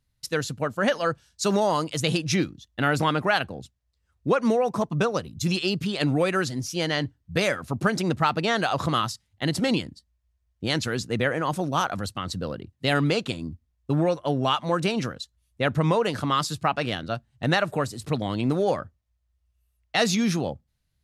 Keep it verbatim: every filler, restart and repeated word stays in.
their support for Hitler so long as they hate Jews and are Islamic radicals. What moral culpability do the A P and Reuters and C N N bear for printing the propaganda of Hamas and its minions? The answer is they bear an awful lot of responsibility. They are making the world a lot more dangerous. They are promoting Hamas's propaganda, and that, of course, is prolonging the war. As usual,